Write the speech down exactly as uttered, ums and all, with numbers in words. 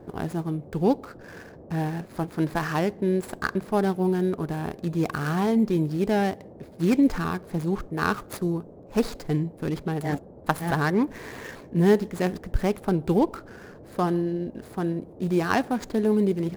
äußeren Druck äh, von, von Verhaltensanforderungen oder Idealen, den jeder jeden Tag versucht nachzuhechten, würde ich mal ja. fast ja. sagen. Ne, die Gesellschaft ist geprägt von Druck, von, von Idealvorstellungen, die wir nicht